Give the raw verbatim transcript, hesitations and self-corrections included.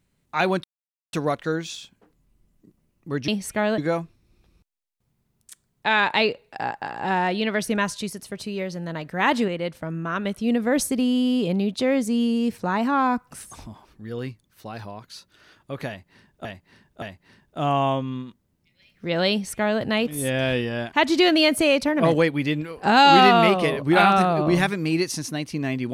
I went to Rutgers. Where'd you, hey, Scarlett. you go? Uh, I uh, uh, University of Massachusetts for two years, and then I graduated from Monmouth University in New Jersey. Fly Hawks. Oh, really? Fly Hawks? Okay. Okay. Okay. Um, really? Scarlet Knights? Yeah, yeah. How'd you do in the N C double A tournament? Oh wait, we didn't. Oh, we didn't make it. We, don't oh. think, we haven't made it since nineteen ninety-one.